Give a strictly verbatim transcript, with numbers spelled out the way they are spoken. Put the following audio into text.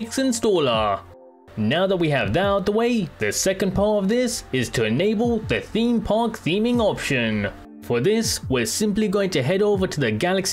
installer. Now that we have that out of the way, the second part of this is to enable the theme park theming option. For this, we're simply going to head over to the Galaxy